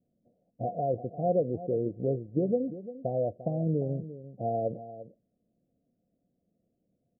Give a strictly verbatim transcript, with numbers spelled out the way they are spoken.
uh, as the title of the series, was given by a finding of